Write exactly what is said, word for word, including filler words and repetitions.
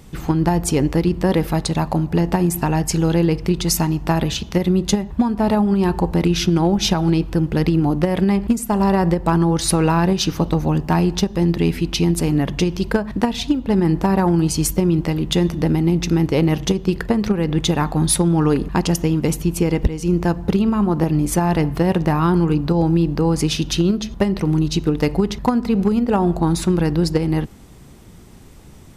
Fundație întărită, refacerea completă a instalațiilor electrice, sanitare și termice, montarea unui acoperiș nou și a unei tâmplării moderne, instalarea de panouri solare și fotovoltaice pentru eficiență energetică, dar și implementarea unui sistem inteligent de management energetic pentru reducerea consumului. Această investiție reprezintă prima modernizare verde a anului două mii douăzeci și cinci pentru municipiul Tecuci, contribuind la un consum redus de energie.